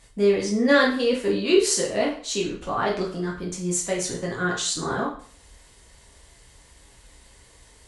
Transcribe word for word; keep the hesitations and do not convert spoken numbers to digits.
"There is none here for you, sir," she replied, looking up into his face with an arch smile.